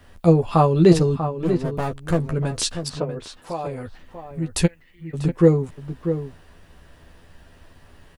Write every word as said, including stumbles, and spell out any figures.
Oh, how little, how little about compliments, swords, fire, return of the grove, of the grove.